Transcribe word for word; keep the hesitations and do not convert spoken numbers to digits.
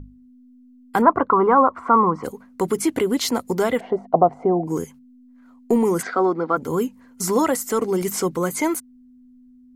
Она проковыляла в санузел, по пути привычно ударившись обо все углы. Умылась холодной водой, зло растерла лицо полотенцем